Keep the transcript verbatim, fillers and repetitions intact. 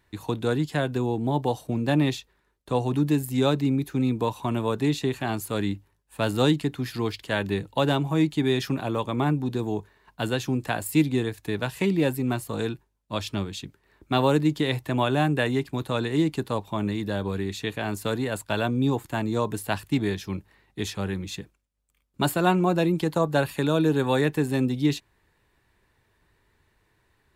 خودداری کرده و ما با خوندنش تا حدود زیادی میتونیم با خانواده شیخ انصاری، فضایی که توش رشد کرده، آدم‌هایی که بهشون علاقه‌مند بوده و ازشون تأثیر گرفته و خیلی از این مسائل آشنا بشیم. مواردی که احتمالاً در یک مطالعه کتابخانه‌ای درباره شیخ انصاری از قلم میافتن یا به سختی بهشون اشاره میشه. مثلا ما در این کتاب در خلال روایت زندگیش